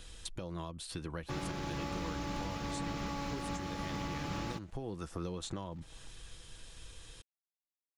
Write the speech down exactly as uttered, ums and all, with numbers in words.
spell knobs to the right of the finger, then hit the word pause, pull through the hand again, and then pull the lowest knob.